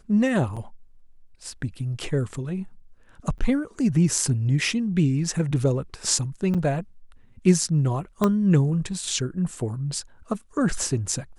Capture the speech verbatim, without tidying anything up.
Now, speaking carefully, apparently these Sanusian bees have developed something that is not unknown to certain forms of Earth's insects.